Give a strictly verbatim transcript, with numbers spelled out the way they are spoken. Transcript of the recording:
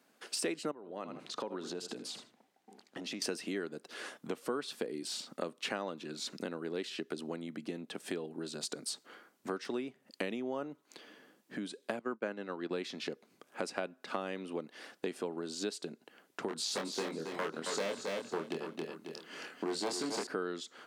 Stage number one, it's called resistance. And she says here that the first phase of challenges in a relationship is when you begin to feel resistance. Virtually anyone who's ever been in a relationship has had times when they feel resistant towards something their partner said or did. Resistance occurs